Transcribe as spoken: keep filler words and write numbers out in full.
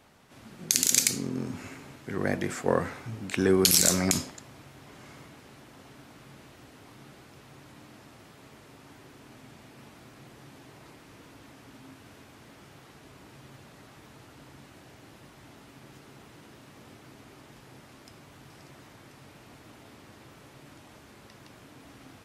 be ready for gluing them in.